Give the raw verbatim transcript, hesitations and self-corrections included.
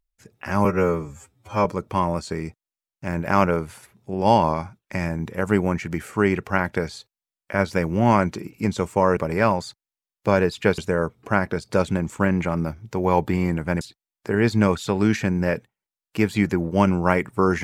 out of public policy and out of law, and everyone should be free to practice as they want insofar as everybody else, but it's just their practice doesn't infringe on the, the well-being of any. There is no solution that gives you the one right version